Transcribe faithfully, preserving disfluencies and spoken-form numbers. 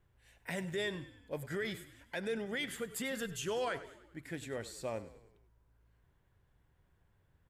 and then of grief, and then reaps with tears of joy because you're a son.